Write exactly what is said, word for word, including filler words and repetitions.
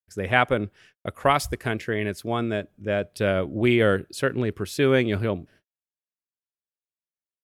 They happen across the country, and it's one that that uh, we are certainly pursuing. You'll hear